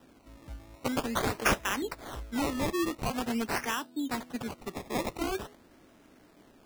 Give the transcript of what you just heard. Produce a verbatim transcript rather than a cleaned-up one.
unseren Bestand. Wir würden das aber damit starten, dass du das Portfolio